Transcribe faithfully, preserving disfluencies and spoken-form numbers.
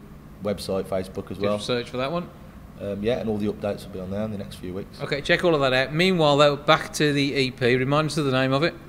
website, Facebook as well. Just search for that one. Um, yeah, and all the updates will be on there in the next few weeks. Okay, check all of that out. Meanwhile, though, back to the E P. Remind us of the name of it.